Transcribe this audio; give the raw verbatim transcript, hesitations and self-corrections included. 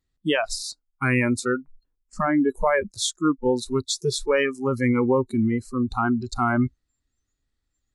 Yes, I answered, trying to quiet the scruples which this way of living awoke in me from time to time.